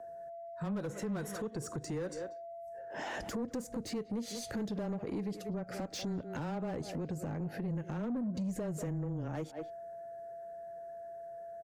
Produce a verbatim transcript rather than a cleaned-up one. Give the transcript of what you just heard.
Haben wir das Thema jetzt tot diskutiert? Tot diskutiert nicht, ich könnte da noch ewig drüber quatschen, aber ich würde sagen, für den Rahmen dieser Sendung reicht